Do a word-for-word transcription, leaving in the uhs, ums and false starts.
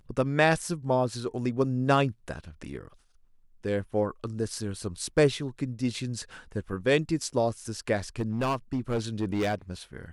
But the mass of Mars is only one-ninth that of the Earth. Therefore, unless there are some special conditions that prevent its loss, this gas cannot be present in the atmosphere.